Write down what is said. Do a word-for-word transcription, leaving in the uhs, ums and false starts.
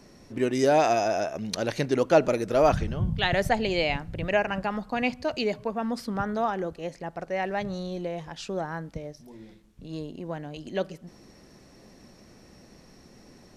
Prioridad a, a, a la gente local para que trabaje, ¿no? Claro, esa es la idea. Primero arrancamos con esto y después vamos sumando a lo que es la parte de albañiles, ayudantes. Muy bien. Y, y bueno, y lo que...